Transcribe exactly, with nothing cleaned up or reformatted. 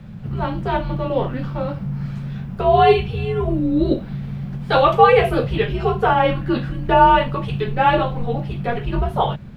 ล้างจานมาตลอดเลยค่ะก้อยพี่รู้แต่ว่าก้อยอย่าเสิร์ฟผิดแต่พี่เข้าใจมันเกิดขึ้นได้มันก็ผิดกันได้บางคนเขาก็ผิดกันแต่พี่ก็มาสอน